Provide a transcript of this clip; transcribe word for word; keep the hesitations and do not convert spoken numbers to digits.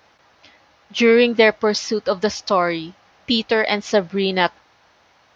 During their pursuit of the story, Peter and Sabrina